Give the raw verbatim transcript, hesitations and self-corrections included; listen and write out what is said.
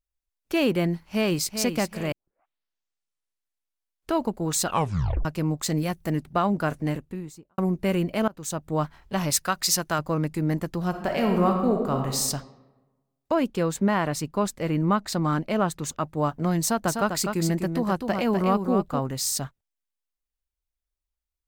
Keiden, Heis sekä Gray. Toukokuussa hakemuksen jättänyt Baumgartner pyysi alun perin elatusapua lähes kaksisataakolmekymmentätuhatta euroa kuukaudessa. Oikeus määräsi Kosterin maksamaan elastusapua noin sata kaksikymmentätuhatta euroa kuukaudessa.